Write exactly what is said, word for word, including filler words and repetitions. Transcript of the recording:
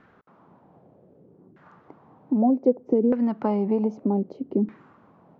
мультик царевны появились мальчики